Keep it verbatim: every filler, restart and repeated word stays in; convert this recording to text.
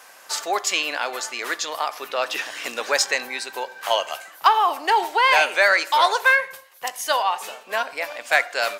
I was fourteen, I was the original Artful Dodger in the West End musical Oliver. Oh, no way! The very first. Oliver? That's so awesome. No, yeah. In fact, um,